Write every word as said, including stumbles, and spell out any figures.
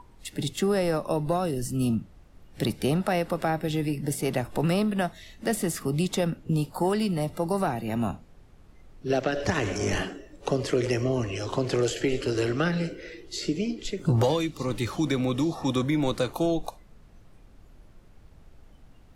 Špričujejo o boju z njim. Pri tem pa je po papeževih besedah pomembno, da se s hudičem nikoli ne pogovarjamo. La battaglia contro il demonio, contro lo spirito del male si vince. Boj proti hudemu duhu dobimo tako,